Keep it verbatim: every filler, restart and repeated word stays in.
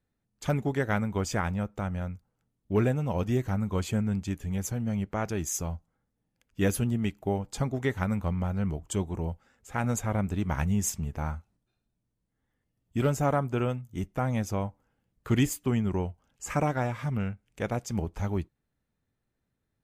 천국에 가는 것이 아니었다면 원래는 어디에 가는 것이었는지 등의 설명이 빠져 있어 예수님 믿고 천국에 가는 것만을 목적으로 사는 사람들이 많이 있습니다. 이런 사람들은 이 땅에서 그리스도인으로 살아가야 함을 깨닫지 못하고 있다.